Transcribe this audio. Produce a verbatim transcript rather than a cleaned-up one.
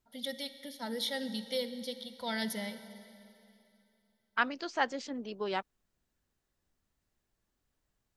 আপনি যদি একটু সাজেশন দিতেন যে কি করা যায়। আমি তো সাজেশন দিবই।